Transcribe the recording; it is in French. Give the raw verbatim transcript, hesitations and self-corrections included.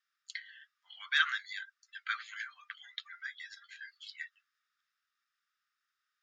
Robert Namias n'a pas voulu reprendre le magasin familial.